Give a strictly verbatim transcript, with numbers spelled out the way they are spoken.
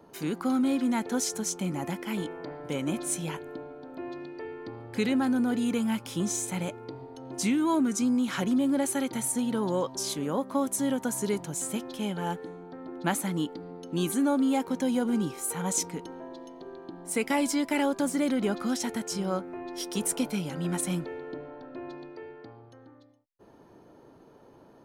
風光明媚な都市として名高いベネツィア。車の乗り入れが禁止され、縦横無尽に張り巡らされた水路を主要交通路とする都市設計は、まさに水の都と呼ぶにふさわしく、世界中から訪れる旅行者たちを引きつけてやみません。